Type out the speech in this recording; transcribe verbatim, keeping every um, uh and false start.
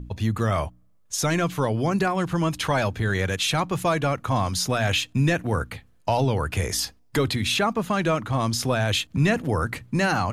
help you grow. Sign up for a one dollar per month trial period at shopify.com slash network, all lowercase. Go to shopify.com slash network now